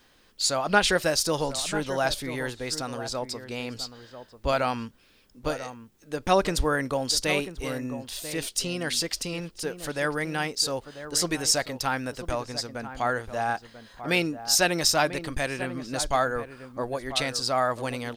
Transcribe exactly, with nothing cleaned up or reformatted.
So I'm not sure if that still holds so true the last few years based on the results of games. But um, but um, the Pelicans were in Golden State in fifteen or sixteen to, for their ring night. So this will be the second time that the Pelicans have been part of that. I mean, setting aside the competitiveness part or, or what your chances are of winning or